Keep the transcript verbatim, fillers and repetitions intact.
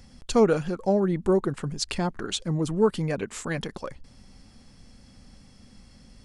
Toda had already broken from his captors and was working at it frantically.